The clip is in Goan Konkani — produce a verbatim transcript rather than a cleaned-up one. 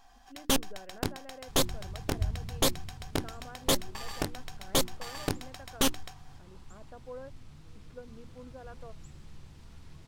इतली सुदारणा जाल्या रे त्या कर्मचाऱ्यां मदीं, कामार लागिल्लो तेन्ना कांयच कळनाशिल्लें ताका, आनी आतां पळय कितलो निपूण जाला तो.